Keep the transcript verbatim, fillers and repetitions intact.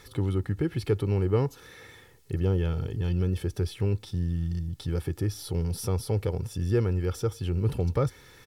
ce que vous occupez, puisqu'à Thonon-les-Bains, eh bien, il y a, y a une manifestation qui, qui va fêter son cinq cent quarante-sixième anniversaire, si je ne me trompe pas.